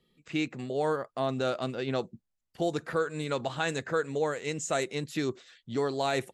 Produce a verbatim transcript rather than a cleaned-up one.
peek more on the, on the, you know, pull the curtain, you know, behind the curtain, more insight into your life